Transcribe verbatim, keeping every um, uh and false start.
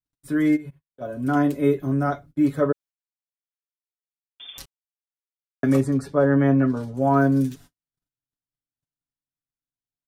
three, got a nine eight on that B cover. Amazing Spider-Man number one.